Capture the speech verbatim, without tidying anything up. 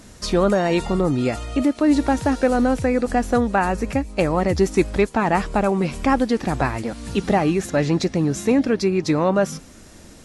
Funciona a economia, e depois de passar pela nossa educação básica, é hora de se preparar para o mercado de trabalho. E para isso a gente tem o Centro de Idiomas